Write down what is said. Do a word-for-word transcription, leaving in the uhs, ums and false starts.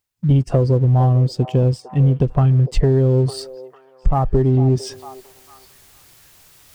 details of the model, such as any defined materials, properties,